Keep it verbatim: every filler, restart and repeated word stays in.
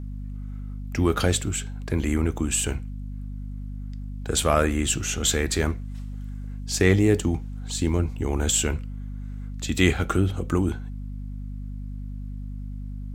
Du er Kristus, den levende Guds søn. Der svarede Jesus og sagde til ham: Salig er du, Simon, Jonas' søn, til det har kød og blod